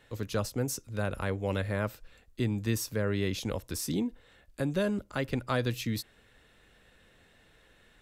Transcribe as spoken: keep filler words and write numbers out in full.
of adjustments that I want to have in this variation of the scene. And then I can either choose